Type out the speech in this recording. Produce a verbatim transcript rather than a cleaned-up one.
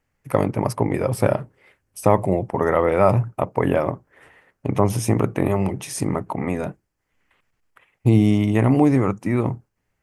prácticamente más comida, o sea, estaba como por gravedad apoyado. Entonces siempre tenía muchísima comida y era muy divertido.